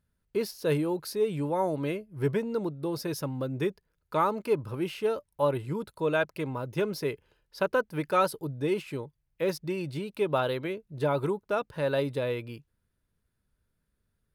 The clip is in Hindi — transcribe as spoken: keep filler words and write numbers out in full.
इस सहयोग से युवाओं में विभिन्न मुद्दों से संबंधित काम के भविष्य और यूथ कोलैब के माध्यम से सतत विकास उद्देश्यों एसडीजी के बारे में जागरूकता फैलाई जायेगी।